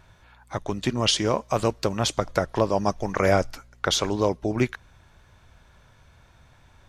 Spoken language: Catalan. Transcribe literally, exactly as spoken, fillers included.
A continuació adopta un espectacle d'home conreat, que saluda el públic